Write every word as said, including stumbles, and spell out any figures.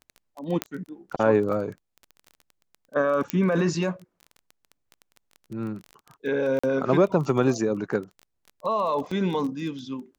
هموت في الهدوء بصراحة. ايوه ايوه. آه في ماليزيا. امم آه انا في ابويا كان في ماليزيا قبل كده. اه وفي المالديفز